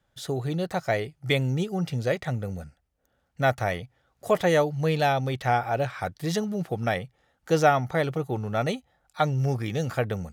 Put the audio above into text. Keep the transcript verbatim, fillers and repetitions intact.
सौहैनो थाखाय बेंकनि उनथिंजाय थांदोंमोन, नाथाय खथायाव मैला-मैथा आरो हाद्रिजों बुंफबनाय गोजाम फाइलफोरखौ नुनानै आं मुगैनो ओंखारदोंमोन।